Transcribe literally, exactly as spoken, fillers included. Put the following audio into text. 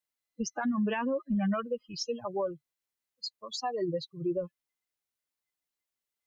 Está nombrado en honor de Gisela Wolf, esposa del descubridor.